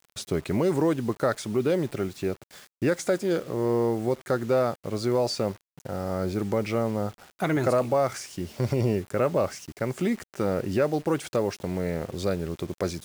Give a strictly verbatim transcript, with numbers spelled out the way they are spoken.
Востоке. Мы вроде бы как соблюдаем нейтралитет. Я, кстати, вот когда развивался Азербайджано-Карабахский Карабахский конфликт, я был против того, что мы заняли вот эту позицию